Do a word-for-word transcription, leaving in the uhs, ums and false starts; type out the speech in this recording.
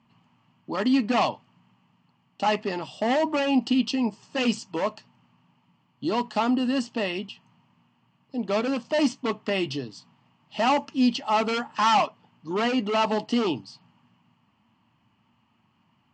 Where do you go? Type in Whole Brain Teaching Facebook. You'll come to this page and go to the Facebook pages. Help each other out, grade level teams.